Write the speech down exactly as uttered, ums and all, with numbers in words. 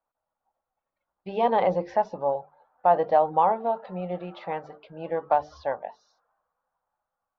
Vienna is accessible by the Delmarva Community Transit commuter bus service.